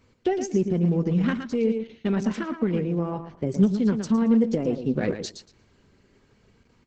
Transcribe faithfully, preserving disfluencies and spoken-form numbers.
Don't sleep any more than you have to. No matter how brilliant you are, there's not enough time in the day, he wrote.